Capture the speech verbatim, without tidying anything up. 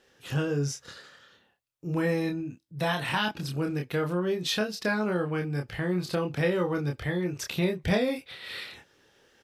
Because when that happens, when the government shuts down or when the parents don't pay or when the parents can't pay,